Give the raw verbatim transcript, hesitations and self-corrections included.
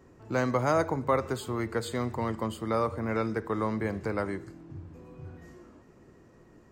La embajada comparte su ubicación con el Consulado General de Colombia en Tel Aviv.